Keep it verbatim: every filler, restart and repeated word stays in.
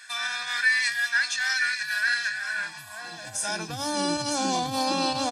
سردار